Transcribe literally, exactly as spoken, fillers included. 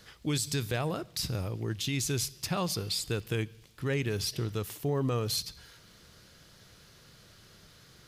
was developed, uh, where Jesus tells us that the greatest or the foremost